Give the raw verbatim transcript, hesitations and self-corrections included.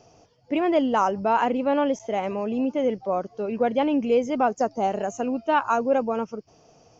Prima dell'alba arrivano all'estremo limite del porto. Il guardiano inglese balza a terra, saluta, augura buona fortuna.